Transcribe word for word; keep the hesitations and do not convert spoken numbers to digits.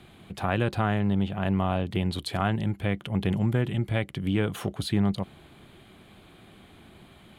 Teile teilen, nämlich einmal den sozialen Impact und den Umweltimpact. Wir fokussieren uns auf